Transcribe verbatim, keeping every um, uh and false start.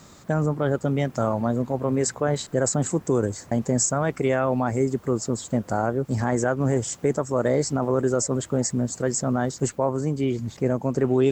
Temos um projeto ambiental, mas um compromisso com as gerações futuras. A intenção é criar uma rede de produção sustentável, enraizada no respeito à floresta e na valorização dos conhecimentos tradicionais dos povos indígenas, que irão contribuir